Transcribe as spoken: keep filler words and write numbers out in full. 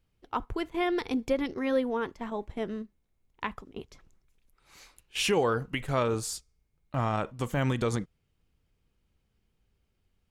up with him and didn't really want to help him acclimate. Sure, because uh, the family doesn't